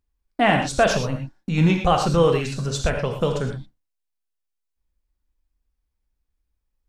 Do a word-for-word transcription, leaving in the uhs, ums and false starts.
and especially the unique possibilities of the spectral filter.